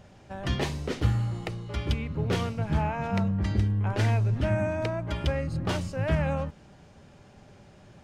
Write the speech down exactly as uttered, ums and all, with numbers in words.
People wonder how I have the nerve to face myself.